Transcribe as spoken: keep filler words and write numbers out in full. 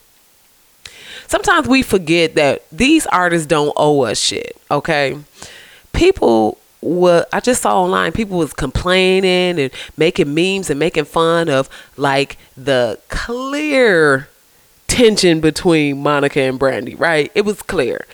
Sometimes we forget that these artists don't owe us shit, okay? People were, I just saw online, people was complaining and making memes and making fun of like the clear tension between Monica and Brandy, right? It was clear.